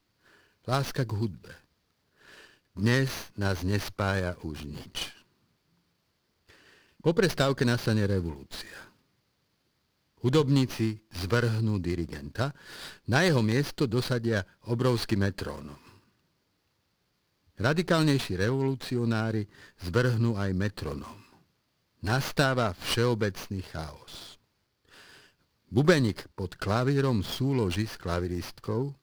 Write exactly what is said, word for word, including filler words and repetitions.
Láska k hudbe. Dnes nás nespája už nič. Po prestávke nastane revolúcia. Hudobníci zvrhnú dirigenta, na jeho miesto dosadia obrovský metrónom. Radikálnejší revolucionári zvrhnú aj metronóm. Nastáva všeobecný chaos. Bubeník pod klavírom súloží s klaviristkou,